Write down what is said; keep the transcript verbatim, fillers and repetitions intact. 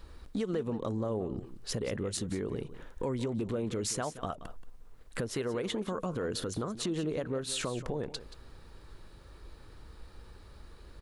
"You leave him alone," said Edward severely, "or you'll be blowing yourself up." Consideration for others was not usually Edward's strong point.